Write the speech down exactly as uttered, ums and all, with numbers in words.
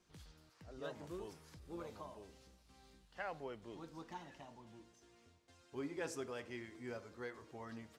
I love you like my boots? boots. What were they called? Cowboy boots. What, what kind of cowboy boots? Well, you guys look like you, you have a great rapport and you